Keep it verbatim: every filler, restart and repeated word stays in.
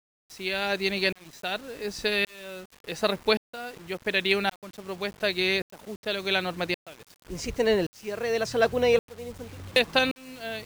tiene que analizar ese, esa respuesta. Yo esperaría una contrapropuesta que se ajuste a lo que la normativa establece. ¿Insisten en el cierre de la sala cuna y el jardín infantil? Están eh,